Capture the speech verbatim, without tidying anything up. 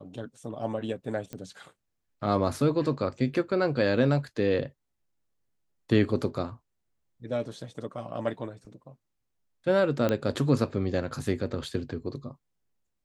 逆、そのあんまりやってない人たちか。ああ、まあそういうことか。結局なんかやれなくてっていうことか。で、ダートした人とか、あんまり来ない人とか。となるとあれか、チョコザップみたいな稼ぎ方をしてるということか。